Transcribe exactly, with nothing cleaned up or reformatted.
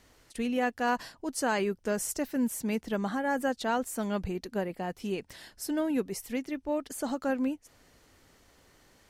अस्ट्रेलियाका उच्च आयुक्त स्टेफन स्मिथ र महाराजा चार्ल्ससँग भेट गरेका थिए। सुनौ यो विस्तृत रिपोर्ट सहकर्मी